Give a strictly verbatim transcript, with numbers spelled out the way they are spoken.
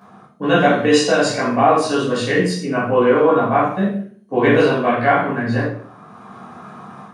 Una tempesta escampà els seus vaixells i Napoleó Bonaparte pogué desembarcar un exèrcit.